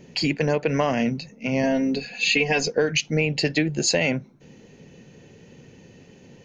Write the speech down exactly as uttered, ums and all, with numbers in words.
keep an open mind, and she has urged me to do the same.